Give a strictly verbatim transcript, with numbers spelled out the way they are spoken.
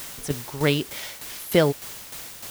It's a great fill.